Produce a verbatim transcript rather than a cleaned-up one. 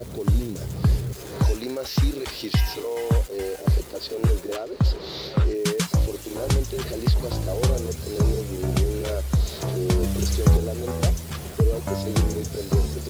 Colima. Colima sí registró eh, afectaciones graves. Eh, afortunadamente en Jalisco hasta ahora no tenemos ninguna eh, cuestión que lamentar, pero hay que seguir muy pendientes.